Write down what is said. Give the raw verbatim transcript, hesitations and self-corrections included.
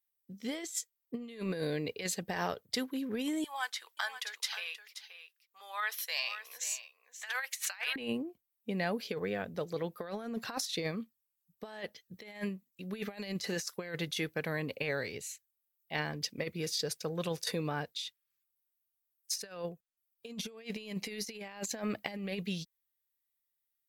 this new moon is about, do we really want to undertake, undertake more things, more things that are exciting? You know, here we are, the little girl in the costume. But then we run into the square to Jupiter in Aries, and maybe it's just a little too much. So enjoy the enthusiasm, and maybe